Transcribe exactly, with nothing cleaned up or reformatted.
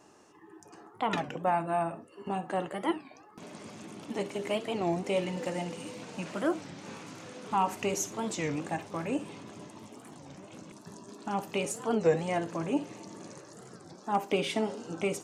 టమాటాలు బాగా మగ్గాలి కదా. దగ్గరికి అయిపోయి నూనె తేలింది కదండి. ఇప్పుడు హాఫ్ టీ స్పూన్ జీలకర్ర పొడి, హాఫ్ టీ స్పూన్ ధనియాల పొడి, హాఫ్ టీ స్పూన్ టీ